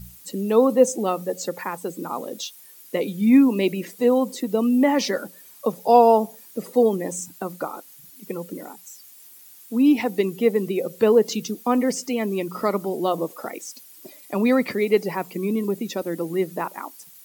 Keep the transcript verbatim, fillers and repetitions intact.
to know this love that surpasses knowledge, that you may be filled to the measure of all the fullness of God. You can open your eyes. We have been given the ability to understand the incredible love of Christ, and we were created to have communion with each other to live that out.